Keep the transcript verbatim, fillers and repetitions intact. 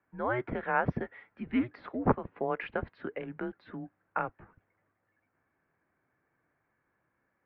Neue Terrasse, die Wilsrufer Fortstadt zu Elbe zu, ab.